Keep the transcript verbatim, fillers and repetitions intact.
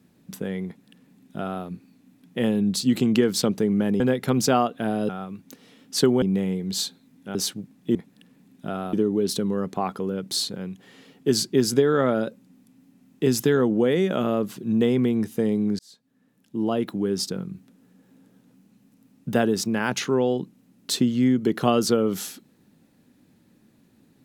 thing. Um, and you can give something many. And it comes out as, um, so when names, uh, this, uh, either wisdom or apocalypse. And is, is there a, is there a way of naming things like wisdom that is natural to you because of